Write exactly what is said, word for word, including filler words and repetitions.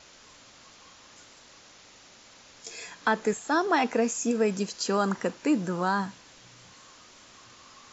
А ты самая красивая девчонка, ты два.